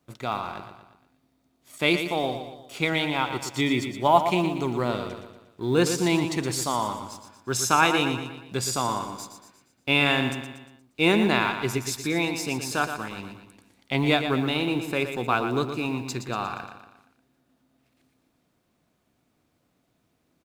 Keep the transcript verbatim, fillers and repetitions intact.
of God, faithful, carrying out its duties, walking the road, listening to the songs, reciting the songs, and in that is experiencing suffering and yet remaining faithful by looking to God.